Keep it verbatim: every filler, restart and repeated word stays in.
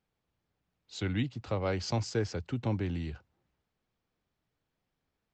Celui qui travaille sans cesse à tout embellir.